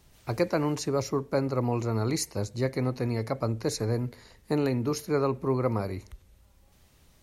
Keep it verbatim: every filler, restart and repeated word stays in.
Aquest anunci va sorprendre molts analistes, ja que no tenia cap antecedent en la indústria del programari.